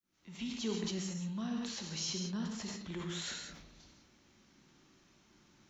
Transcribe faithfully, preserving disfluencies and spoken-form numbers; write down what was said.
видео где занимаются восемнадцать плюс